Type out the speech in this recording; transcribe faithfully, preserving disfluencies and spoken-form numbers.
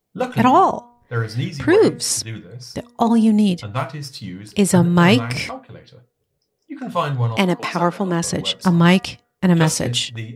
at all. There is an easy proves way to do this, that all you need and that is, to use is a mic you can find one on and a powerful message. A mic and a Just message.